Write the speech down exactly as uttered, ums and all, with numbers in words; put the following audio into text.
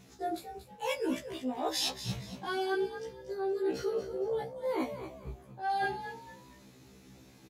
So end plush, um, I'm going to put them right there. Um,